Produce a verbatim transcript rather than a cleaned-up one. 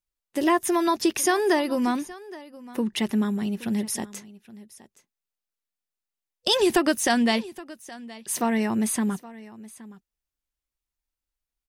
Det lät som om något gick sönder, gumman. Fortsätter mamma inifrån huset. Inget har gått sönder, svarar jag med samma.